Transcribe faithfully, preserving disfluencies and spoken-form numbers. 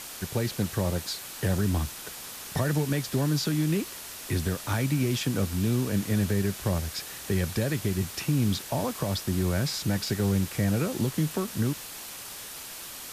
replacement products every month. Part of what makes Dorman so unique is their ideation of new and innovative products. They have dedicated teams all across the U S, Mexico, and Canada looking for new